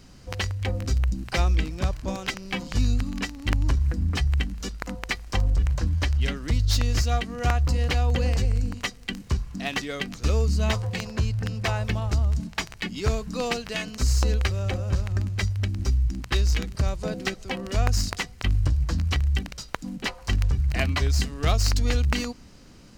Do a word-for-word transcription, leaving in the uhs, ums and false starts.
coming up on you. Your riches have rotted away, and your clothes have been eaten by moth. Your gold and silver is covered with rust, and this rust will be